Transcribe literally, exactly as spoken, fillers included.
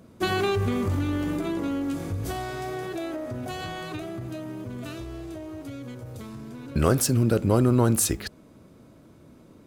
neunzehnhundertneunundneunzig